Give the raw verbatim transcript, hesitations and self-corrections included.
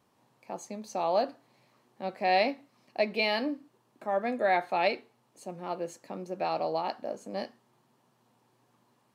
calcium solid. Okay, again, carbon graphite. Somehow this comes about a lot, doesn't it?